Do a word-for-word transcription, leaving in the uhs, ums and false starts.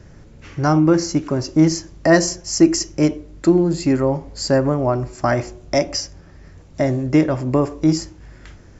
Number sequence is S six eight two Zero seven one five X and Date of birth is